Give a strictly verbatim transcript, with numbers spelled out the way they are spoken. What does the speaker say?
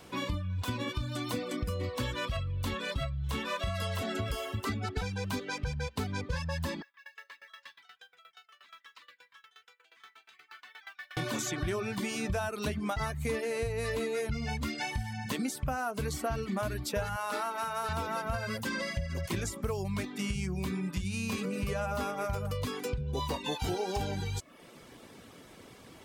Imposible olvidar la imagen de mis padres al marchar, lo que les prometí un día, poco a poco